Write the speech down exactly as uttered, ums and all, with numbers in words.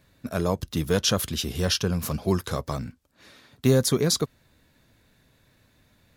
erlaubt die wirtschaftliche Herstellung von Hohlkörpern. Der zuerst